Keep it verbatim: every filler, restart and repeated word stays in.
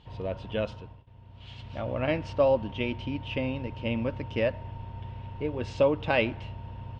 So that's adjusted. Now when I installed the J T chain that came with the kit, it was so tight